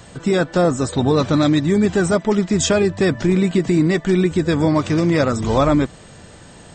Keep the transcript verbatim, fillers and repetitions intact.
Партијата за слободата на медиумите, за политичарите, приликите и неприликите во Македонија разговараме.